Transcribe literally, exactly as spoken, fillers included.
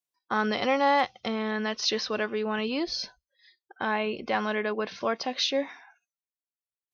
on the internet, and that's just whatever you want to use. I downloaded a wood floor texture.